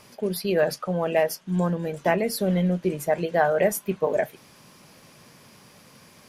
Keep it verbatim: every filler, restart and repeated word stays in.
cursivas como las monumentales suelen utilizar ligaduras tipográficas.